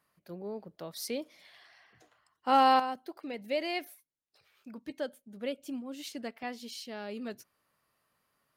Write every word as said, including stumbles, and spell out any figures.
Го готов си. А, тук Медведев го питат, добре, ти можеш ли да кажеш а, името